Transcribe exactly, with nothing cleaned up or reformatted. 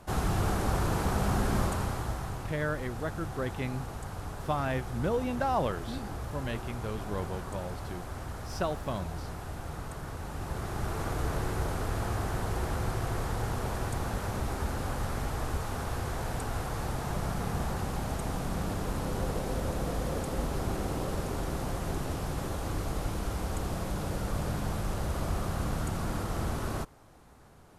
Pair a record-breaking five million dollars for making those robocalls to cell phones.